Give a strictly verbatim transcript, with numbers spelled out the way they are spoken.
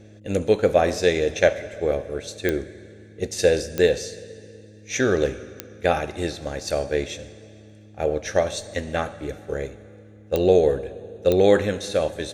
In the book of Isaiah, chapter twelve, verse two, it says this, "Surely God is my salvation. I will trust and not be afraid. The Lord, the Lord himself is